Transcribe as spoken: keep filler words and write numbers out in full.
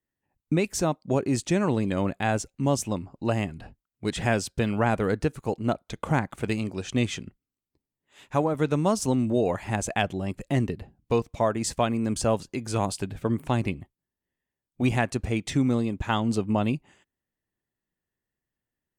makes up what is generally known as Muslim land, which has been rather a difficult nut to crack for the English nation. However, the Muslim war has at length ended, both parties finding themselves exhausted from fighting. We had to pay two million pounds of money